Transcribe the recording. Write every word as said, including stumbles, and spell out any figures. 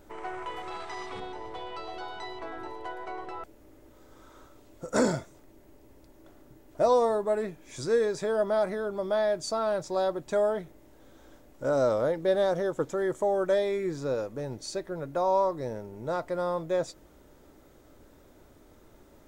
Hello everybody, Shaziz here. I'm out here in my mad science laboratory. Uh, I ain't been out here for three or four days. Uh, been sicker than a dog and knocking on desk.